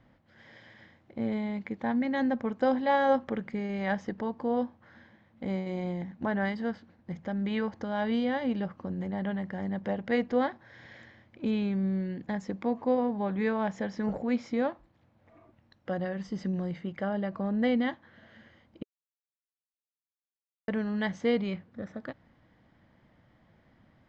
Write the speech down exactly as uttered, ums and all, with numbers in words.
eh, que también anda por todos lados porque hace poco, eh, bueno, ellos están vivos todavía y los condenaron a cadena perpetua y mm, hace poco volvió a hacerse un juicio para ver si se modificaba la condena y hicieron una serie, ¿la saca?